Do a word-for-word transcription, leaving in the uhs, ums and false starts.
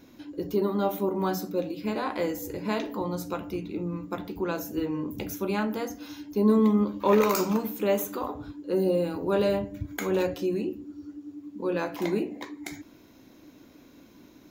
Tiene una fórmula súper ligera, es gel con unas partículas exfoliantes, tiene un olor muy fresco, eh, huele, huele a kiwi, huele a kiwi.